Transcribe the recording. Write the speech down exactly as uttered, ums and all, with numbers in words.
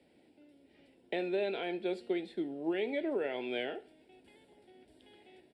And then I'm just going to ring it around there.